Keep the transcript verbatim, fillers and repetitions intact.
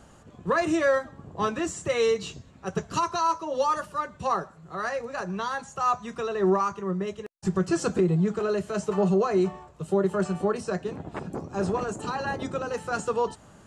right here on this stage at the Kaka'ako Waterfront Park. All right, we got non-stop ukulele rock, and we're making it to participate in Ukulele Festival Hawaii, the forty-first and forty-second, as well as Thailand Ukulele Festival.